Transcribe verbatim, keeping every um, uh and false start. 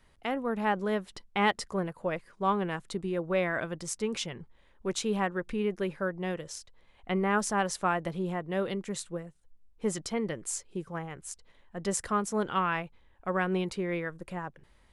Edward had lived at Glennaquoich long enough to be aware of a distinction which he had repeatedly heard noticed, and now satisfied that he had no interest with his attendants, he glanced a disconsolate eye around the interior of the cabin.